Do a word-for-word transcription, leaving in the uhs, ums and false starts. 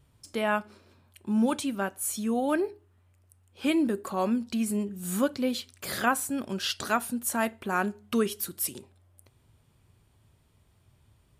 der Motivation hinbekommen, diesen wirklich krassen und straffen Zeitplan durchzuziehen.